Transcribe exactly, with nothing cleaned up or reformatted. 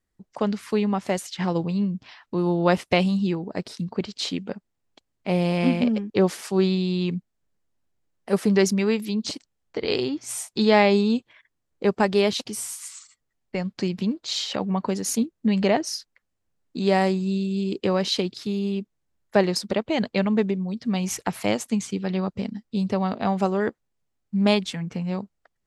quando fui em uma festa de Halloween, o F P R em Rio, aqui em Curitiba. É, Uhum. eu fui, eu fui em dois mil e vinte e três, e aí eu paguei acho que cento e vinte, alguma coisa assim, no ingresso. E aí eu achei que valeu super a pena. Eu não bebi muito, mas a festa em si valeu a pena. E então é é um valor médio, entendeu?